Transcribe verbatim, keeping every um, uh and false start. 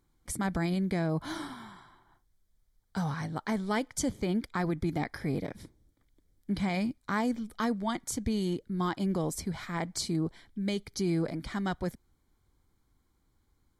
makes my brain go, oh, I, I like to think I would be that creative. Okay. I, I want to be Ma Ingalls, who had to make do and come up with